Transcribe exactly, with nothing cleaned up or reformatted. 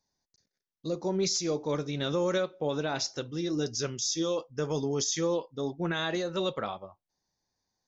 La Comissió Coordinadora podrà establir l'exempció d'avaluació d'alguna àrea de la prova.